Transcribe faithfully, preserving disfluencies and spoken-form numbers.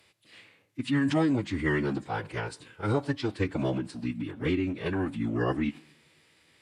If you're enjoying what you're hearing on the podcast, I hope that you'll take a moment to leave me a rating and a review wherever you